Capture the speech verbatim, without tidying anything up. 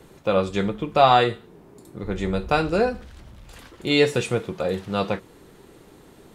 Teraz idziemy tutaj. Wychodzimy tędy. I jesteśmy tutaj. Na tak.